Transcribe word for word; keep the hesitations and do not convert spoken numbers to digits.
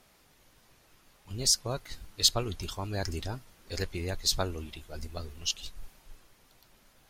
Oinezkoak espaloitik joan behar dira, errepideak espaloirik baldin badu noski.